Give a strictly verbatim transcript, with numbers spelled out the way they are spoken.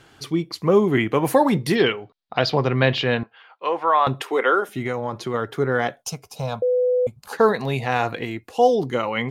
this week's movie. But before we do, I just wanted to mention over on Twitter, if you go onto our Twitter at TickTam, we currently have a poll going